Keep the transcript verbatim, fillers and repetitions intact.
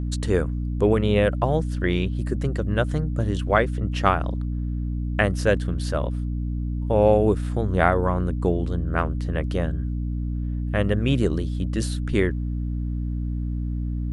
too, but when he had all three, he could think of nothing but his wife and child, and said to himself, "Oh, if only I were on the Golden Mountain again." And immediately he disappeared